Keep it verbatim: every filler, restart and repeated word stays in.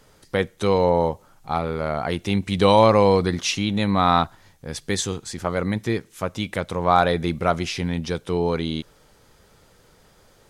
rispetto al, ai tempi d'oro del cinema. Eh, spesso si fa veramente fatica a trovare dei bravi sceneggiatori.